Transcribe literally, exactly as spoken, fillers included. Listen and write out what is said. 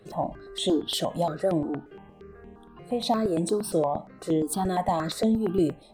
统是首要任务。菲沙研究所指加拿大生育率